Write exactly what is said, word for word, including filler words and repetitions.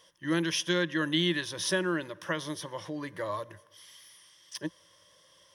You understood your need as a sinner in the presence of a holy God.